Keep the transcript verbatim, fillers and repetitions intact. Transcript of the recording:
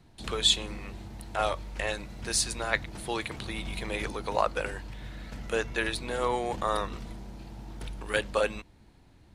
pushing out, and this is not fully complete. You can make it look a lot better, but there's no um, red button